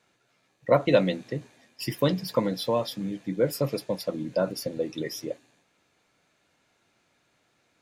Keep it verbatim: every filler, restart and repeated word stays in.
Rápidamente, Cifuentes comenzó a asumir diversas responsabilidades en la Iglesia.